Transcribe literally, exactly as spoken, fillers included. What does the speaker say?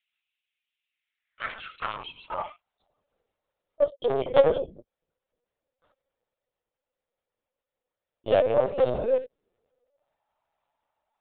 شفتها مش بصراحة. يعني